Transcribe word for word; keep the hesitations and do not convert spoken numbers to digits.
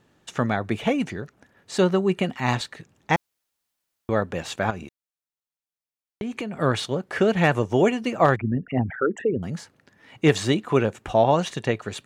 from our behavior so that we can ask to our best value. Zeke and Ursula could have avoided the argument and hurt feelings if Zeke would have paused to take responsibility